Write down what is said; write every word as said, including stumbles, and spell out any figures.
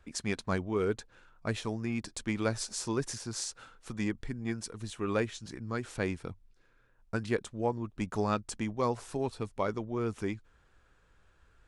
takes me at my word, I shall need to be less solicitous for the opinions of his relations in my favour, and yet one would be glad to be well thought of by the worthy.